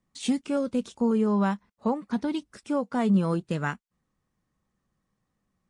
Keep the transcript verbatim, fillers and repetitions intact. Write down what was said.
宗教的効用は、本カトリック教会においては、